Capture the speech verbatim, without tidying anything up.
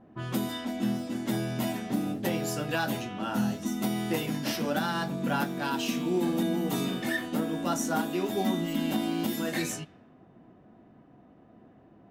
Tenho sangrado demais, tenho chorado pra cachorro. Ano passado eu morri, mas esse